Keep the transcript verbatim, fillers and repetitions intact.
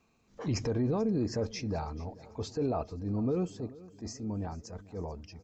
Il territorio di Sarcidano è costellato di numerose testimonianze archeologiche.